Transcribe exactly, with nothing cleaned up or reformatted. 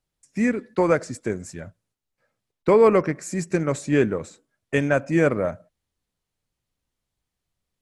existir toda existencia. Todo lo que existe en los cielos, en la tierra,